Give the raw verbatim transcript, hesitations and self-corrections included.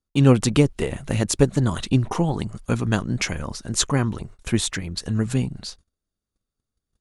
In order to get there, they had spent the night in crawling over mountain trails and scrambling through streams and ravines.